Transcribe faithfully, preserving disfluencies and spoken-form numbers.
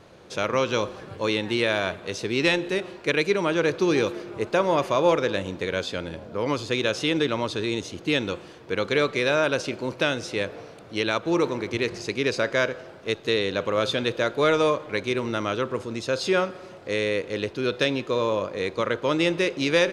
El desarrollo hoy en día es evidente que requiere un mayor estudio. Estamos a favor de las integraciones, lo vamos a seguir haciendo y lo vamos a seguir insistiendo, pero creo que dada la circunstancia y el apuro con que quiere, se quiere sacar este, la aprobación de este acuerdo, requiere una mayor profundización, eh, el estudio técnico eh, correspondiente y ver